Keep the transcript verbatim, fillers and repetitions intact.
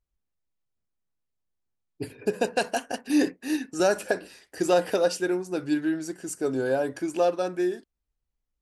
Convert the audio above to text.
Zaten kız arkadaşlarımız da birbirimizi kıskanıyor. Yani kızlardan değil.